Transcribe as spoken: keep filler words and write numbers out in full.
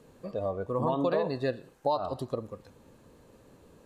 হবে, গ্রহণ করে নিজের পথ অতিক্রম করতে হবে।